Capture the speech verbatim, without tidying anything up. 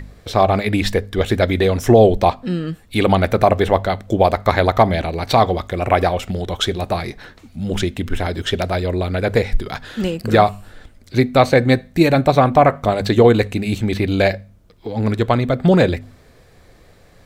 saadaan edistettyä sitä videon flowta mm. ilman, että tarvitsisi vaikka kuvata kahdella kameralla, että saako vaikka olla rajausmuutoksilla tai musiikkipysäytyksillä tai jollain näitä tehtyä. Niin, ja sitten taas se, että minä tiedän tasan tarkkaan, että se joillekin ihmisille, onko nyt jopa niin päin, että monelle